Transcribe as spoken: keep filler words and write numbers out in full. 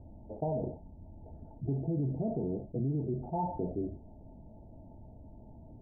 follows. The pagan temple immediately processes